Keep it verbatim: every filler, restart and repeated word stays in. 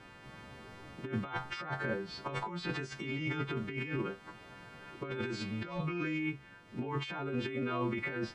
the backtrackers. Of course, it is illegal to begin with, but it is doubly more challenging now because